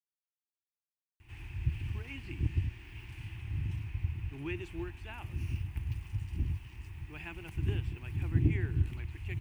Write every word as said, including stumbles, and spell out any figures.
Crazy. The way this works out. Do I have enough of this? Am I covered here? Am I protected